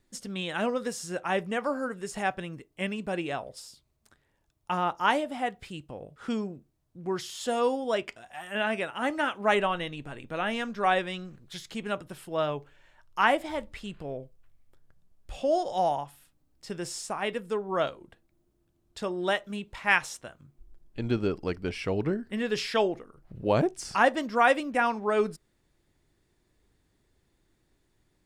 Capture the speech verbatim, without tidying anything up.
To me, I don't know if this is, I've never heard of this happening to anybody else. Uh, I have had people who were so like, and again, I'm not right on anybody, but I am driving, just keeping up with the flow. I've had people pull off to the side of the road to let me pass them. Into the, like the shoulder? Into the shoulder. What? I've been driving down roads